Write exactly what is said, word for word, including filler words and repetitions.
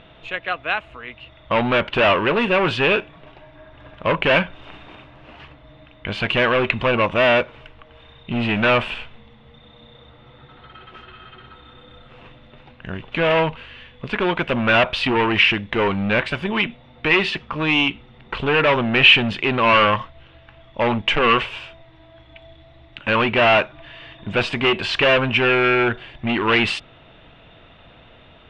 Check out that freak. All mapped out. Really? That was it? Okay. Guess I can't really complain about that. Easy enough. There we go. Let's take a look at the map, see where we should go next. I think we basically cleared all the missions in our own turf. And we got investigate the scavenger, meet race.